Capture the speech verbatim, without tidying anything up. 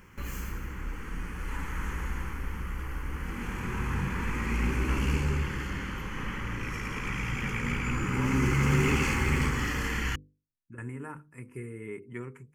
Daniela, es que yo creo que